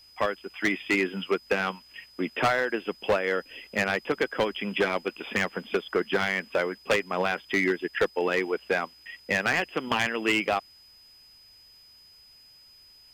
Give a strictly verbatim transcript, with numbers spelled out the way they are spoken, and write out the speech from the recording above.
parts of three seasons with them, retired as a player, and I took a coaching job with the San Francisco Giants. I played my last two years at triple A with them, and I had some minor league